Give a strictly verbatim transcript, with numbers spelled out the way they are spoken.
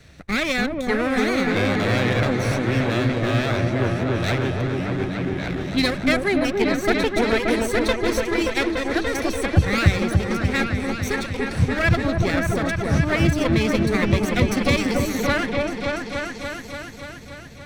I am You know, every weekend is such a joy and such a mystery and almost a surprise because we have such incredible guests, such crazy, amazing topics, and today is certainly